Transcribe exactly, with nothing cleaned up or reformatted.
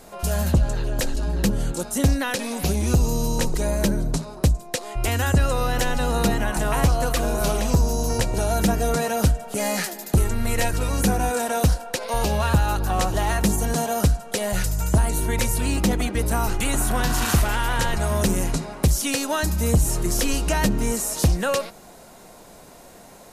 What didn't I do for you, girl? And I know, and I know, and I know I act the fool for you. Love like a riddle, yeah. Give me the clues of the riddle. Oh, wow, oh, laugh just a little, yeah. Life's pretty sweet, can't be bitter. This one, she's fine, oh, yeah. If she want this, then she got this. She know